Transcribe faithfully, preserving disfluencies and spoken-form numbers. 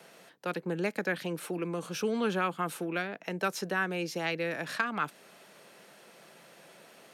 Dat ik me lekkerder ging voelen, me gezonder zou gaan voelen. En dat ze daarmee zeiden, uh, ga maar.